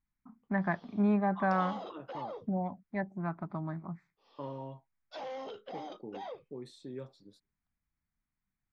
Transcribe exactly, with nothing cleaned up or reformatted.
なんか、新潟はいはい。のやつだったと思います。はあ、結構美味しいやつです。